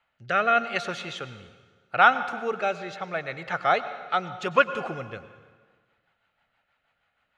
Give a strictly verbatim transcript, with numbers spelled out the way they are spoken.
दालान एस'सिएशननि रां थुबुर गाज्रि सामलायनायनि थाखाय आं जोबोद दुखु मोनदों।